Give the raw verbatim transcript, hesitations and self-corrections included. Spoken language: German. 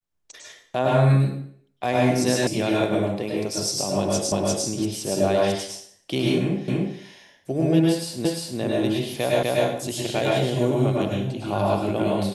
Ähm, ein sehr, sehr idealer, wenn man denkt, dass es damals, damals nicht sehr leicht ging. Womit mit, nämlich färben sich reiche Römerinnen die Haare blond.